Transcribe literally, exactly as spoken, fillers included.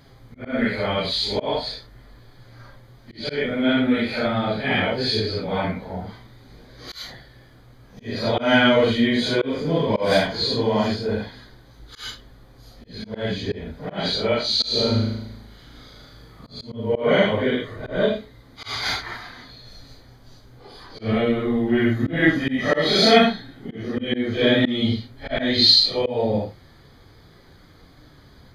Memory card slot. You take the memory card out, this is the blank one. It allows you to lift the motherboard out, because otherwise the, it's wedged in. Right, so that's, um, that's the motherboard out, I'll get it prepared. So we've removed the processor, we've removed any paste or